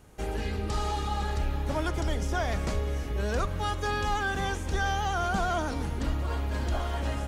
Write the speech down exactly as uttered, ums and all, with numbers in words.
Come on, look at me, say, look what the Lord has done.